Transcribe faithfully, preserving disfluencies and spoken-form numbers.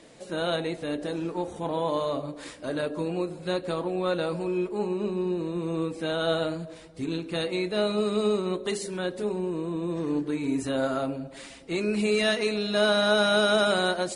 الثالثة الأخرى ألكم الذكر وله الأنثى تلك إذا قسمة ضيزى إن هي إلا